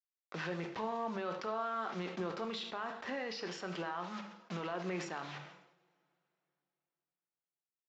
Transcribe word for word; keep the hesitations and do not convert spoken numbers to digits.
ומפה, מאותו, מאותו משפט של סנדלר, נולד מיזם.